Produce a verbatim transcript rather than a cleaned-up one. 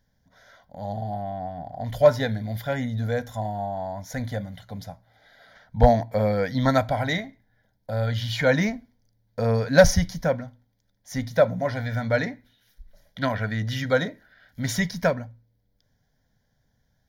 en, en troisième, et mon frère, il devait être en cinquième, un truc comme ça. Bon, euh, il m'en a parlé, euh, j'y suis allé, euh, là c'est équitable. C'est équitable. Moi j'avais vingt balais, non, j'avais dix-huit balais, mais c'est équitable.